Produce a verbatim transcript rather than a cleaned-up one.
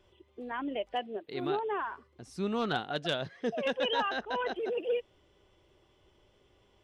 नाम लेता જ નથી. સુનો ના સુનો ના અચ્છા.